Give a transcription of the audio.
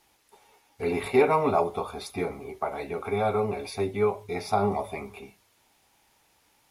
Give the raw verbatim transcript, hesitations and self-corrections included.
Eligieron la autogestión y para ello crearon el sello Esan Ozenki.